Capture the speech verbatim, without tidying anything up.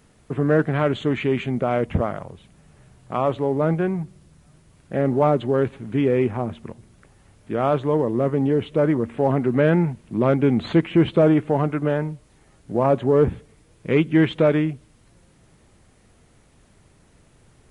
of American Heart Association diet trials, Oslo, London, and Wadsworth V A Hospital. The Oslo, eleven-year study with four hundred men. London, six-year study, four hundred men. Wadsworth, eight-year study.